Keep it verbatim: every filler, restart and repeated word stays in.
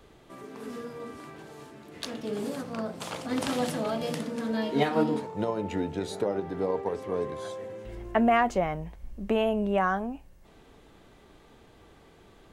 No injury, just started to develop arthritis. Imagine being young